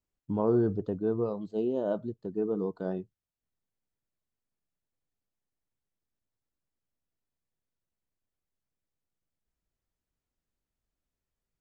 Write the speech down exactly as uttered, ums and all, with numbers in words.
مر بتجربة رمزية قبل التجربة الواقعية.